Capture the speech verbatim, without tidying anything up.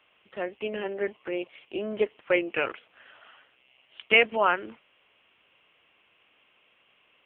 thirteen hundred inkjet printers. Step one.